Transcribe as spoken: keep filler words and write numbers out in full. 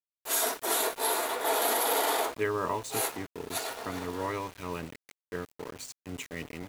There were also pupils from the Royal Hellenic Air Force in training.